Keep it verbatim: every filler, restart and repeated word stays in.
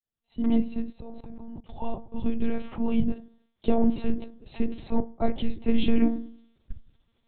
six mille sept cent cinquante-trois rue de la Fouride, quarante-sept sept cents à Casteljaloux.